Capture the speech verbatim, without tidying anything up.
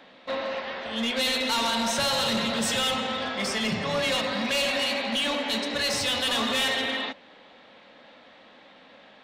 El nivel avanzado de la institución es el estudio Made New Expression de Neuquén.